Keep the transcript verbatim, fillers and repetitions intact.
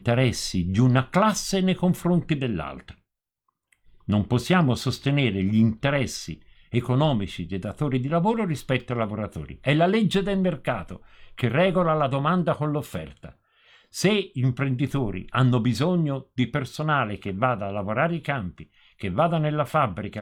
interessi di una classe nei confronti dell'altra. Non possiamo sostenere gli interessi economici dei datori di lavoro rispetto ai lavoratori. È la legge del mercato che regola la domanda con l'offerta. Se gli imprenditori hanno bisogno di personale che vada a lavorare i campi, che vada nella fabbrica,